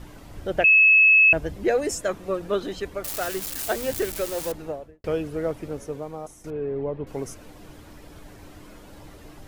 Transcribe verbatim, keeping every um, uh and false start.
To tak nawet Białystok może się pochwalić, a nie tylko Nowodwory. To jest droga finansowana z Ładu Polskiego.